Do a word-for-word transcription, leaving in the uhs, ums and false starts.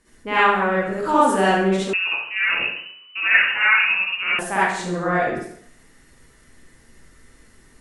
Now, however, the cause of that initial satisfaction arose.